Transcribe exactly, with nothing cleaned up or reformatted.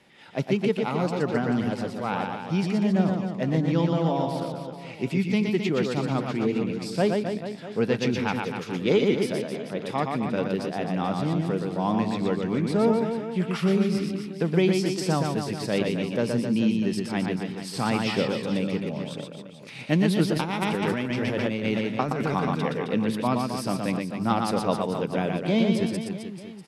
I think if Alistair Brownlee has a flag, he's going to know, and then you'll know also. If you think that you are somehow creating excitement, or that you have to create excitement by talking about this ad nauseum for as long as you are doing so, you're crazy. The race itself is exciting. It doesn't need this kind of sideshow to make it more so. And this was after Ranger had made other commentary in response to something not so helpful that Rowdy Gaines is.